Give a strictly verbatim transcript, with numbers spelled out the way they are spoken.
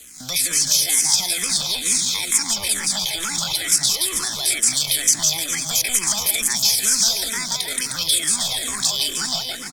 This is television and